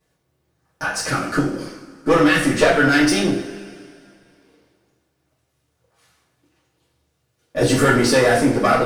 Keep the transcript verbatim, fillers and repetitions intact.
That's kind of cool. Go to Matthew chapter nineteen. As you've heard me say, I think the Bible